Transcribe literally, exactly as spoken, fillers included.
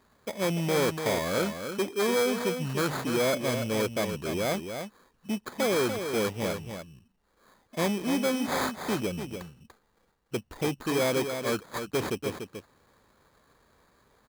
and Morcar, the Earls of Mercia and Northumbria, declared for him, and even Stigand, the patriotic archbishop